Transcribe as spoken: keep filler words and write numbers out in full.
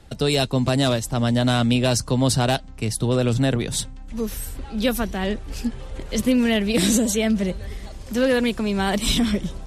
Y acompañaba esta mañana a amigas como Sara, que estuvo de los nervios. Uf, yo fatal. Estoy muy nerviosa siempre. Tuve que dormir con mi madre hoy.